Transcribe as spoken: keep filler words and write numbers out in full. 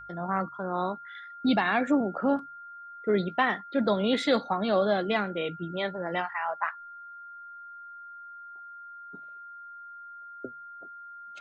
的话，可能一百二十五克，就是一半，就等于是黄油的量得比面粉的量还要大。